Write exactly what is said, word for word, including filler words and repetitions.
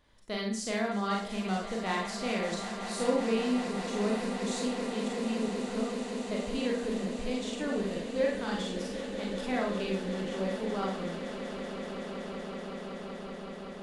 Then Sarah Maud came up the back stairs, so radiant with joy from her secret interview with the cook that Peter could have pinched her with a clear conscience, and Carol gave her a joyful welcome.